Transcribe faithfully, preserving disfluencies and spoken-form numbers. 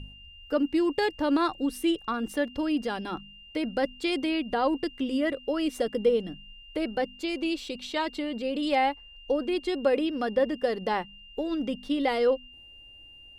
computer थमां उस्सी answer थ्होई जाना ते बच्चे दे डाउट क्लियर होई सकदे न ते बच्चे दी शिक्षा च जेह्ड़ी ऐ ओह्दे च बड़ी मदद करदा ऐ हून दिक्खी लैओ